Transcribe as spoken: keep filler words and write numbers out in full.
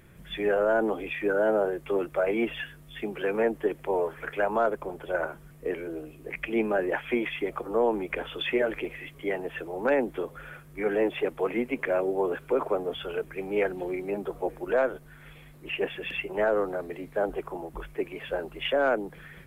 ciudadanos y ciudadanas de todo el país, simplemente por reclamar contra el, el clima de asfixia económica, social que existía en ese momento. Violencia política hubo después cuando se reprimía el movimiento popular y se asesinaron a militantes como Costecchi y Santillán,